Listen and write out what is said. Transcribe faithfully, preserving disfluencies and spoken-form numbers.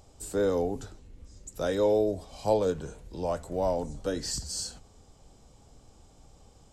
Filled, they all hollered like wild beasts.